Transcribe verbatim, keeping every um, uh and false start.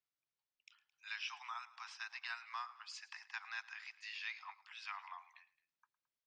Le journal possède également un site internet rédigé en plusieurs langues.